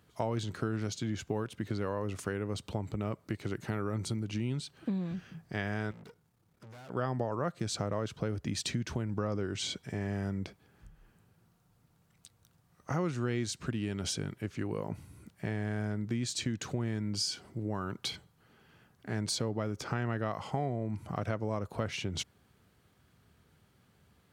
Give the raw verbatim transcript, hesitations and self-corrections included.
always encouraged us to do sports because they were always afraid of us plumping up because it kind of runs in the genes. Mm-hmm. And that round ball ruckus, I'd always play with these two twin brothers, and I was raised pretty innocent, if you will. And these two twins weren't. And so by the time I got home, I'd have a lot of questions.